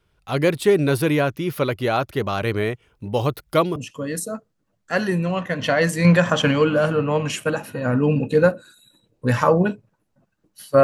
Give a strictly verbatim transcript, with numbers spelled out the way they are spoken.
اگرچہ نظریاتی فلکیات کے بارے میں بہت کم مش كويسة. قال لي إن هو كانش عايز ينجح عشان يقول لأهله إن هو مش فالح في علوم وكده ويحول. ف